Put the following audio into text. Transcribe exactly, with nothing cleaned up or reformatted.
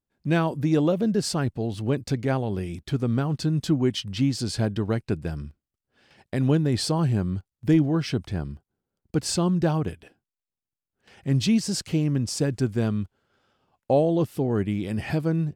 Now the eleven disciples went to Galilee, to the mountain to which Jesus had directed them. And when they saw him, they worshipped him, but some doubted. And Jesus came and said to them, All authority in heaven